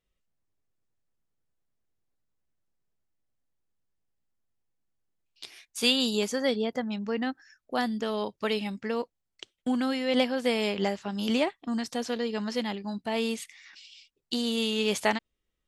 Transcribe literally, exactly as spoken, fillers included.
Sí, y eso sería también bueno cuando, por ejemplo, uno vive lejos de la familia, uno está solo, digamos, en algún país y están